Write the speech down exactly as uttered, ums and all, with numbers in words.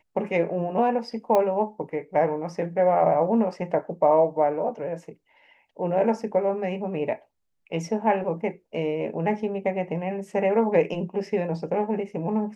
porque uno de los psicólogos, porque claro, uno siempre va a uno, si está ocupado va al otro, y así. Uno de los psicólogos me dijo, mira, eso es algo que, eh, una química que tiene en el cerebro, porque inclusive nosotros le hicimos unos